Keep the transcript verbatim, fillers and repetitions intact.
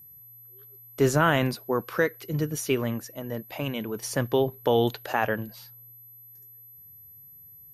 Designs were pricked into the ceilings and then painted with simple, bold patterns.